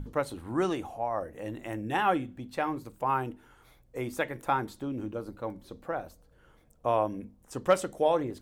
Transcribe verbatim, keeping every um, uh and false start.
The press is really hard, and, and now you'd be challenged to find a second-time student who doesn't come suppressed. Um, suppressor quality is